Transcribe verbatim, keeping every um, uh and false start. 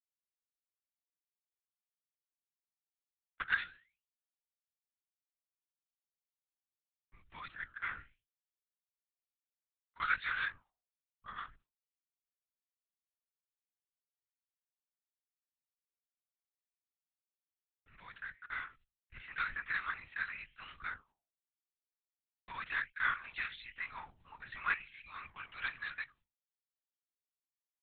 Boyacá. Colazione. Ah. Boyacá. Siento que tendré manizales y Tunja. Boyacá. Yo sí tengo como que soy malísimo en cultura general de